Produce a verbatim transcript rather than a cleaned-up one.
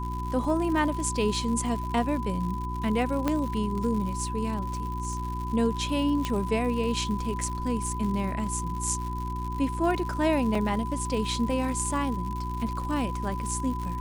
The holy manifestations have ever been and ever will be luminous realities. No change or variation takes place in their essence. Before declaring their manifestation, they are silent and quiet like a sleeper.